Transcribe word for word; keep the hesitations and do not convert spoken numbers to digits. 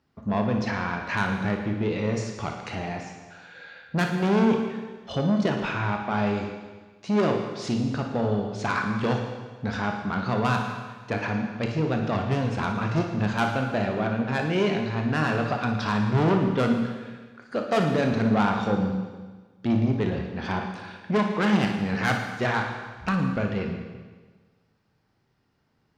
หมอบัญชาทางไทย พี บี เอส Podcast นัดนี้ผมจะพาไปเที่ยวสิงคโปร์สามยกนะครับหมายความว่าจะทำไปเที่ยวกันต่อเนื่องสามอาทิตย์นะครับตั้งแต่วันอังคารนี้อังคารหน้าแล้วก็อังคารนู้นจนก็ต้นเดือนธันวาคมปีนี้ไปเลยนะครับยกแรกเนี่ยครับจะตั้งประเด็น